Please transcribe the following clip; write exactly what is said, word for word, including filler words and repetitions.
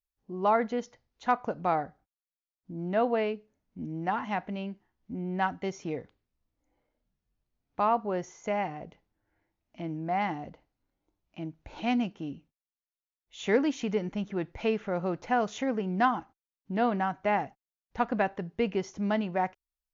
largest chocolate bar. No way, not happening, not this year. Bob was sad and mad and panicky. Surely she didn't think he would pay for a hotel. Surely not. No, not that. Talk about the biggest money racket.